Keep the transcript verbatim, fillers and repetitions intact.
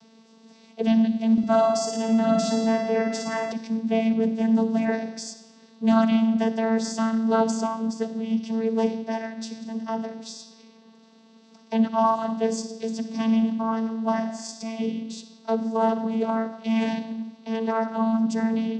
It involves an emotion that you're trying to convey within the lyrics, noting that there are some love songs that we can relate better to than others. And all of this is depending on what stage of love we are in and our own journey